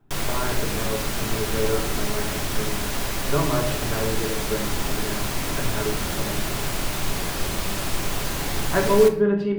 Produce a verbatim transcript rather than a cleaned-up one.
five the most years later in my life has been so much, and now we're getting to bring it down and how to come. I've always been a team